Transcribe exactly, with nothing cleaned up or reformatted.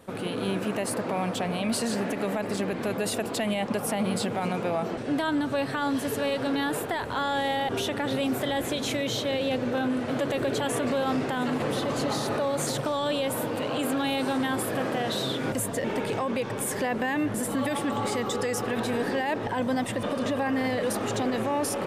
I widać to połączenie. I myślę, że dlatego warto, żeby to doświadczenie docenić, żeby ono było. Dawno pojechałam ze swojego miasta, ale przy każdej instalacji czuję się, jakbym do tego czasu byłam tam. Przecież to szkło jest i z mojego miasta też. Jest taki obiekt z chlebem. Zastanawiałyśmy się, czy to jest prawdziwy chleb, albo na przykład podgrzewany, rozpuszczony wosk.